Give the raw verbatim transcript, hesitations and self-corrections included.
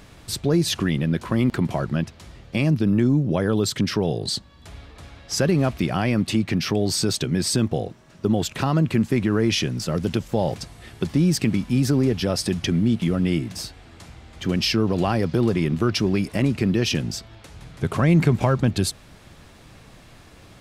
display screen in the crane compartment, and the new wireless controls. Setting up the I M T controls system is simple. The most common configurations are the default, but these can be easily adjusted to meet your needs. To ensure reliability in virtually any conditions, the crane compartment display